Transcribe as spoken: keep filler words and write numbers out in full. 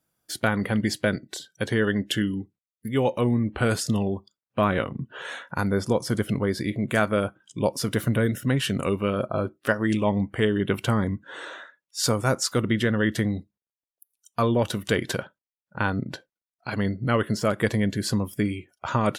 span can be spent adhering to your own personal biome, and there's lots of different ways that you can gather lots of different information over a very long period of time. So that's got to be generating a lot of data. And I mean, now we can start getting into some of the hard